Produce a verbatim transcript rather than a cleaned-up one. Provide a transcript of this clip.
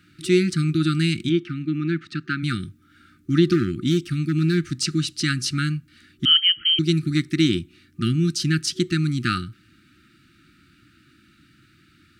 일주일 정도 전에 이 경고문을 붙였다며 우리도 이 경고문을 붙이고 싶지 않지만 외국인 고객들이 너무 지나치기 때문이다.